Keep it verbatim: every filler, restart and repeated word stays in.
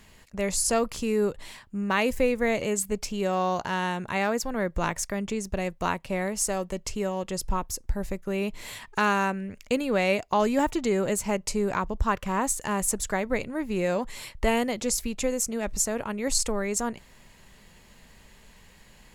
They're so cute. My favorite is the teal. Um, I always want to wear black scrunchies, but I have black hair, so the teal just pops perfectly. Um, anyway, all you have to do is head to Apple Podcasts, uh, subscribe, rate, and review. Then just feature this new episode on your stories on